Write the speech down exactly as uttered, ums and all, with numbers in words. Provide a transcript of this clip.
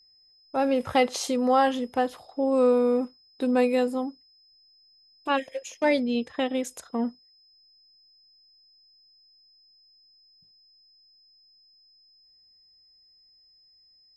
Ouais, mais près de chez moi, j'ai pas trop euh, de magasins. Enfin, le choix, il est très restreint.